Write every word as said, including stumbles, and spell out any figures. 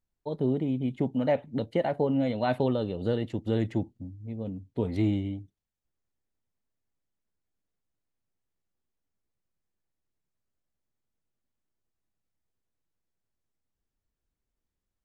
có thứ thì thì chụp nó đẹp đập chết iPhone ngay,อย่างiPhone là kiểu giơ lên chụp giơ lên chụp, nhưng còn tuổi gì.